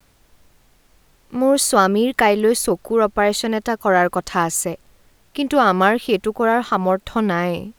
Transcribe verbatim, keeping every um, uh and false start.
মোৰ স্বামীৰ কাইলৈ চকুৰ অপাৰেশ্যন এটা কৰাৰ কথা আছে কিন্তু আমাৰ সেইটো কৰাৰ সামৰ্থ্য নাই।